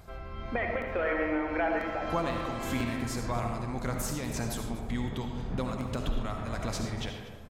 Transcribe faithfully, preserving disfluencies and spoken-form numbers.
Beh, questo è un, un grande dibattito. Qual è il confine che separa una democrazia in senso compiuto da una dittatura della classe dirigente?